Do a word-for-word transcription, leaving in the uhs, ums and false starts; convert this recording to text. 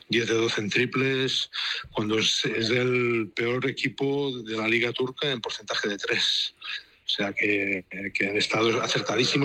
diez de doce en triples, cuando es, es el peor equipo de la Liga Turca en porcentaje de tres. O sea que, que han estado acertadísimos.